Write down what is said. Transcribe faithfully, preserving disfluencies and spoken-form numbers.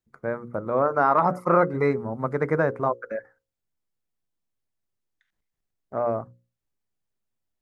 فاهم؟ فاللي هو انا هروح اتفرج ليه؟ ما هم كده كده هيطلعوا في الاخر. اه.